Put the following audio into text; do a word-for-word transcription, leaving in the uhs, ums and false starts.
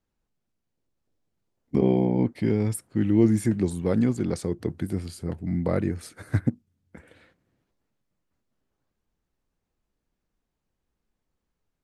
No, qué asco. Y luego dicen los baños de las autopistas, o sea, son varios.